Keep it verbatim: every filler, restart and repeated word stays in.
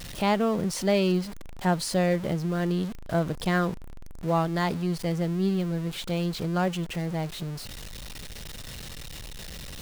Cattle and slaves have served as money of account while not used as a medium of exchange in larger transactions.